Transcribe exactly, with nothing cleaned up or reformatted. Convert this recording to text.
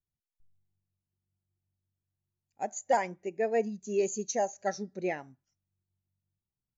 Отстань ты, говорите, я сейчас скажу прям.